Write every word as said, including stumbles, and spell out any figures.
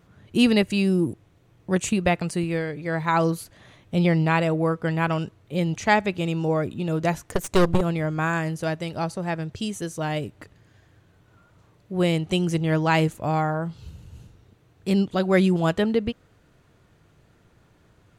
even if you retreat back into your, your house and you're not at work or not on in traffic anymore, you know, that could still be on your mind. So I think also having peace is like when things in your life are in like where you want them to be.